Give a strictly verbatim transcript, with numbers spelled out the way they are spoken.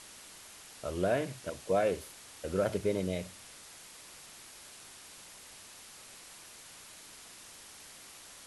والله طب كويس. طب رحت فين هناك؟